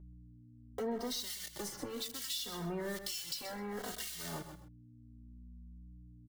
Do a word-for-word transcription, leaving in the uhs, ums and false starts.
In addition, the stage for the show mirrored the interior of the room.